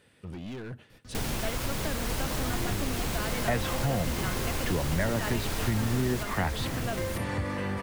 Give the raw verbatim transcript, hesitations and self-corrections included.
of the year as home to America's premier craftsmen.